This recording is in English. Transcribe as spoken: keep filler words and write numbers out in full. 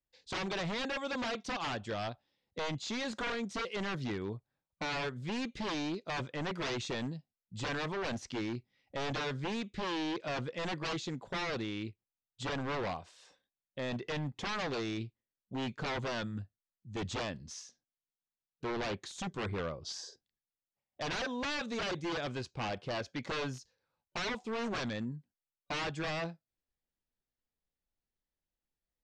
So I'm going to hand over the mic to Audra, and she is going to interview our V P of Integration, Jen Revolinsky, and our V P of Integration Quality, Jen Ruoff. And internally, we call them the Jens. They're like superheroes. And I love the idea of this podcast because all three women, Audra,